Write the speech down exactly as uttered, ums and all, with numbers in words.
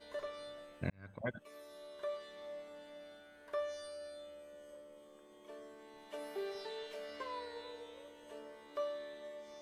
É, qual é?